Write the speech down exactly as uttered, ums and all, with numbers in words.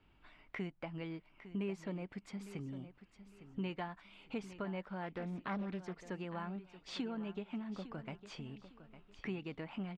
그 땅을 내 손에 붙였으니 내가 헤스본에 거하던 아모리 족속의 왕 시혼에게 행한 것과 같이 그에게도 행할